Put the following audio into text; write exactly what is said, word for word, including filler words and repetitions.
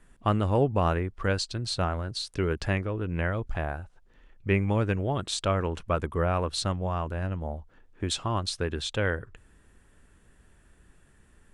On the whole body pressed in silence through a tangled and narrow path, being more than once startled by the growl of some wild animal whose haunts they disturbed.